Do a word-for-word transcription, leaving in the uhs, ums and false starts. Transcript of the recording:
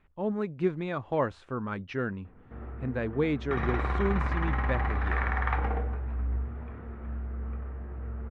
Only give me a horse for my journey, and I wager you'll soon see me back again.